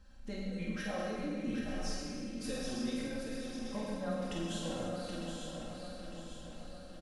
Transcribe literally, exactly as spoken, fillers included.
Then you shall give me peace, says the King. Open up two stars.